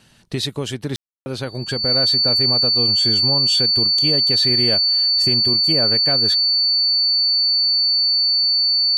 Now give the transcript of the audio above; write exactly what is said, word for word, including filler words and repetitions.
Τις είκοσι τρεις χιλιάδες έχουν ξεπεράσει τα θύματα των σεισμών σε Τουρκία και Συρία. Στην Τουρκία δεκάδες